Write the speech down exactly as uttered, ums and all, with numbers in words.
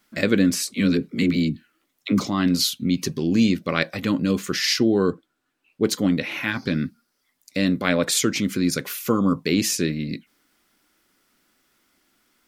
evidence, you know, that maybe inclines me to believe, but I, I don't know for sure what's going to happen. And by like searching for these like firmer bases,